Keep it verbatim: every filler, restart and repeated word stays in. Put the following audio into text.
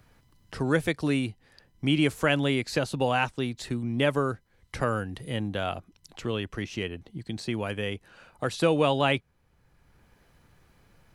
terrifically media-friendly, accessible athletes who never turned, and uh, it's really appreciated. You can see why they are so well-liked.